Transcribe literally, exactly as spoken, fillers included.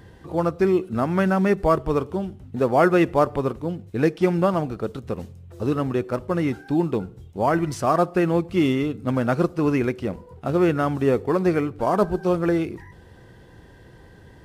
கோணத்தில் நம்மை நாமே பார்ப்பதற்கும் இந்த வாழ்வை பார்ப்பதற்கும் இலக்கியம்தான் நமக்கு கற்றுத்தரும். அது நம்முடைய கற்பனையை தூண்டும். வாழ்வின் சாரத்தை நோக்கி நம்மை நகர்த்துவது இலக்கியம். ஆகவே நம்முடைய குழந்தைகள் பாட புத்தகங்களை